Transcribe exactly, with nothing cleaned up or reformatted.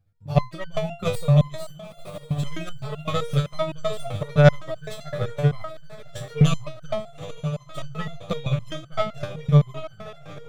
ଭଦ୍ରବାହୁଙ୍କ ସହ ମିଶି ଜୈନ ଧର୍ମର ଶ୍ୱେତାମ୍ବର ସମ୍ପ୍ରଦାୟର ପ୍ରତିଷ୍ଠା କରିଥିବା କୁଳଭଦ୍ର ଚନ୍ଦ୍ରଗୁପ୍ତ ମୌର୍ଯ୍ୟଙ୍କ ଆଧ୍ୟାତ୍ମିକ ଗୁରୁ ଥିଲେ।